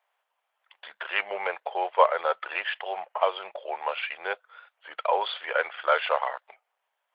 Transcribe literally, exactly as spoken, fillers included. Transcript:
Die Drehmomentkurve einer Drehstrom-Asynchronmaschine sieht aus wie ein Fleischerhaken.